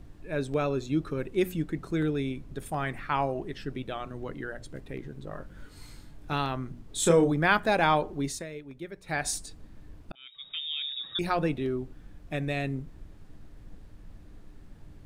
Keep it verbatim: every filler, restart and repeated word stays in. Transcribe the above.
as well as you could if you could clearly define how it should be done or what your expectations are. Um, so we map that out. We say, we give a test, uh, see how they do, and then